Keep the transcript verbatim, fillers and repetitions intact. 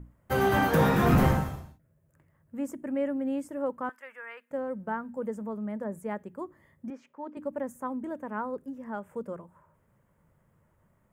Vice-Primeiro-Ministro ou Country Director Banco de Desenvolvimento Asiático discute cooperação bilateral e futuro.